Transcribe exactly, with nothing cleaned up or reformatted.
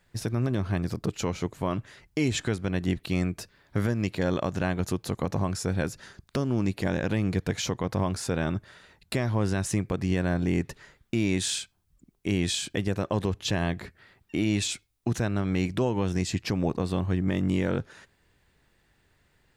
Ezeknek nagyon hányatatott sorsuk van, és közben egyébként venni kell a drága cuccokat a hangszerhez, tanulni kell rengeteg sokat a hangszeren, kell hozzá színpadi jelenlét, és, és egyáltalán adottság, és utána még dolgozni is egy csomót azon, hogy menjél